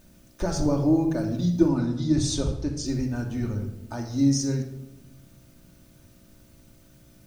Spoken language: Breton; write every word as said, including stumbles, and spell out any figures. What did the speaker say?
Kas war-raok a lidañ al lies seurted sevenadurel, a yezel.